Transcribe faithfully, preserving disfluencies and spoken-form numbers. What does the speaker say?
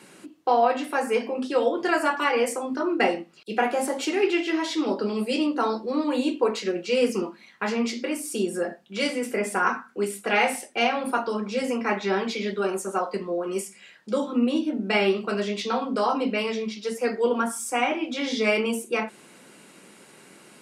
pode fazer com que outras apareçam também. E para que essa tireoidite de Hashimoto não vire, então, um hipotireoidismo, a gente precisa desestressar. O estresse é um fator desencadeante de doenças autoimunes. Dormir bem. Quando a gente não dorme bem, a gente desregula uma série de genes e a